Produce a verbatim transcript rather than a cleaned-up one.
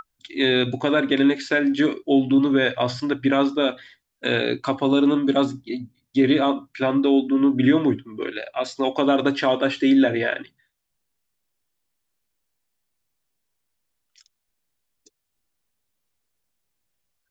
e, bu kadar gelenekselci olduğunu ve aslında biraz da e, kafalarının biraz ge- geri planda olduğunu biliyor muydun böyle? Aslında o kadar da çağdaş değiller yani.